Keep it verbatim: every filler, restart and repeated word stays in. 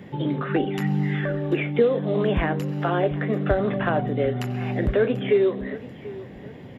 increase. We still only have five confirmed positives and thirty-two